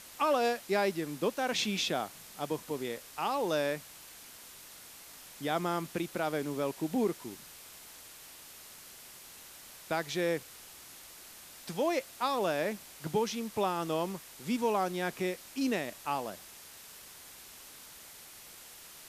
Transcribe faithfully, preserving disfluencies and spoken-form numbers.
ale ja idem do Taršíša. A Boh povie, ale ja mám pripravenú veľkú búrku. Takže tvoje ale k Božím plánom vyvolá nejaké iné ale.